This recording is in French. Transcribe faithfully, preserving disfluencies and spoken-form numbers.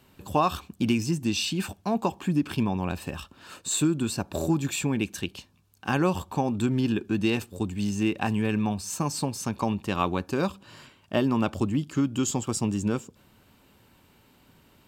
Croire, il existe des chiffres encore plus déprimants dans l'affaire, ceux de sa production électrique. Alors qu'en deux mille, E D F produisait annuellement cinq cent cinquante térawattheures, elle n'en a produit que deux cent soixante-dix-neuf.